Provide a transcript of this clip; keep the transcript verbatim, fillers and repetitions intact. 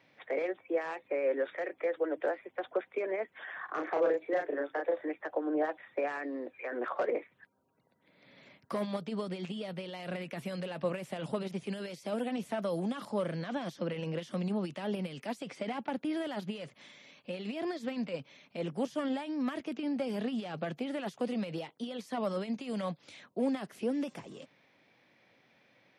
transferencias, eh, los ERTES, bueno, todas estas cuestiones han favorecido a que los datos en esta comunidad sean, sean mejores. Con motivo del Día de la Erradicación de la Pobreza, el jueves diecinueve se ha organizado una jornada sobre el ingreso mínimo vital en el CASIC. Será a partir de las diez. El viernes veinte, el curso online Marketing de Guerrilla a partir de las cuatro y media. Y el sábado veintiuno, una acción de calle.